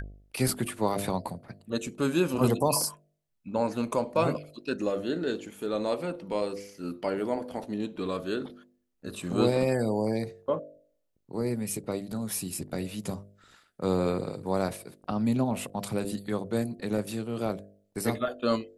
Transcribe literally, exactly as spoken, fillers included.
Qu'est-ce que tu pourras faire en campagne? Mais tu peux vivre Moi, je pense. dans une campagne à Ouais, côté de la ville et tu fais la navette, bah, c'est, par exemple, trente minutes de la ville et tu veux. ouais, ouais, ouais, mais c'est pas évident aussi, c'est pas évident. Euh, voilà, f- un mélange entre la vie urbaine et la vie rurale, c'est ça? Exactement.